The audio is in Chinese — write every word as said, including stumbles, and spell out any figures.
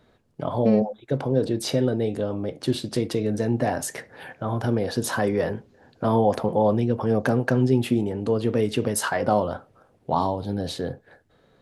然后嗯一个朋友就签了那个美，就是这这个 Zendesk，然后他们也是裁员，然后我同我那个朋友刚刚进去一年多就被就被裁到了，哇哦，真的是。